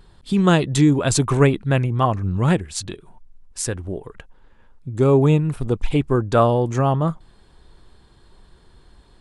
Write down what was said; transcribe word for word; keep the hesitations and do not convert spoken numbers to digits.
"He might do as a great many modern writers do," said Ward. "Go in for the paper doll drama."